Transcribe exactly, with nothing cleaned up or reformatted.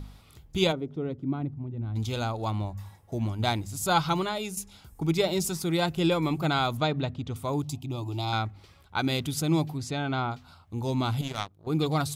Pia Victoria Kimani pamoja na Angela wamo humo ndani. Sasa Harmonize kupitia Insta story yake leo ameamka na vibe la kitofauti kidogo na ametusanua kuhusiana na ngoma hiyo hapo. Wengi walikuwa